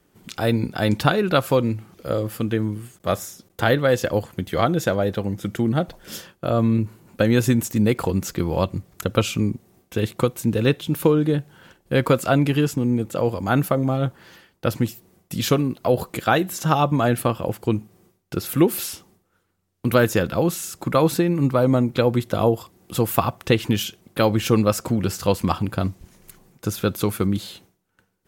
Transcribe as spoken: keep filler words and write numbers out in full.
ein, ein Teil davon, äh, von dem, was teilweise auch mit Johannes-Erweiterung zu tun hat. Ähm, bei mir sind es die Necrons geworden. Ich habe ja schon vielleicht kurz in der letzten Folge äh, kurz angerissen und jetzt auch am Anfang mal, dass mich die schon auch gereizt haben, einfach aufgrund des Fluffs und weil sie halt aus, gut aussehen und weil man, glaube ich, da auch so farbtechnisch, glaube ich, schon was Cooles draus machen kann. Das wird so für mich